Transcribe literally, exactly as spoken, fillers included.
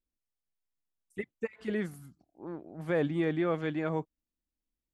Sempre tem aquele v- o o velhinho ali, ou a velhinha